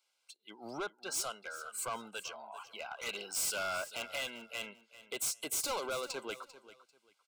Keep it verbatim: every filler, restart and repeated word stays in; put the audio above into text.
ripped asunder from the jaw. Yeah, it is, uh, and, and, and it's, it's still a relatively